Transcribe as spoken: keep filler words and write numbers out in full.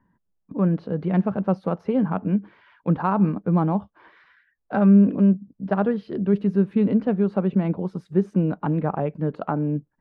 und äh, die einfach etwas zu erzählen hatten und haben immer noch. Ähm, und dadurch, durch diese vielen Interviews habe ich mir ein großes Wissen angeeignet an